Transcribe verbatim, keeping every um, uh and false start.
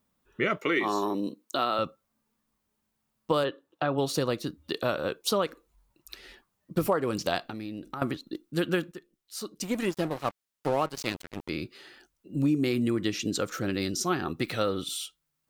Yeah, please. Um, uh, but I will say, like, uh, so, like, before I go into that, I mean, obviously, there, there, there, so to give you an example of how broad this answer can be, we made new editions of Trinity and Scion because